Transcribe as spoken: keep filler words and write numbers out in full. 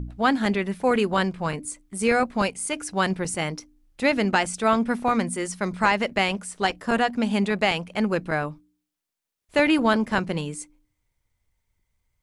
one hundred forty-one points, zero point six one percent, driven by strong performances from private banks like Kotak Mahindra Bank and Wipro. thirty-one companies.